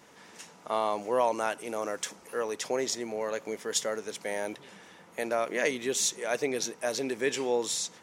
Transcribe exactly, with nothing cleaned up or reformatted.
Um, we're all not, you know, in our t- early twenties anymore, like when we first started this band. And, uh, yeah, you just, I think as as individuals,